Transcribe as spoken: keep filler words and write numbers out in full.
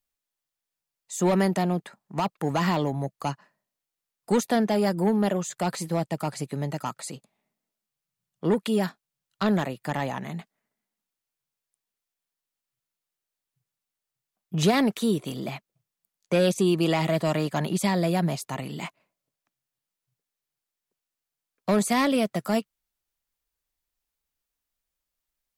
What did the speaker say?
Suomentanut Vappu Vähälummukka. Kustantaja Gummerus kaksituhattakaksikymmentäkaksi. Lukija Anna-Riikka Rajanen. Jan Keithille. Teesiiville retoriikan isälle ja mestarille. On sääli, että kaikki